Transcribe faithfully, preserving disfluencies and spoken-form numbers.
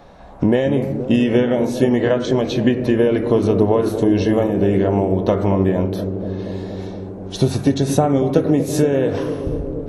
Meni i verujem svim igračima će biti veliko zadovoljstvo i uživanje da igramo u takvom ambijentu. Što se tiče same utakmice,